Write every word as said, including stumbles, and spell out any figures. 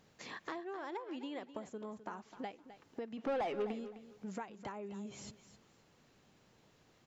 I don't know, I like reading like personal stuff, like when people like really write diaries.